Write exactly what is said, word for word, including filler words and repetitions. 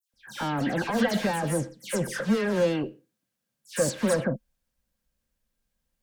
Um, and all that jazz is, is clearly the source of